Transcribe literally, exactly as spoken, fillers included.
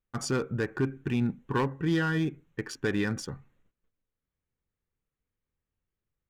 decât prin propria experiență.